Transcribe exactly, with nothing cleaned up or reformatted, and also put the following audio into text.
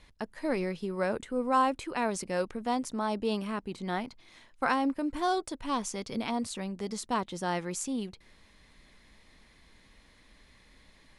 A courier, he wrote, who arrived two hours ago prevents my being happy tonight, for I am compelled to pass it in answering the dispatches I have received.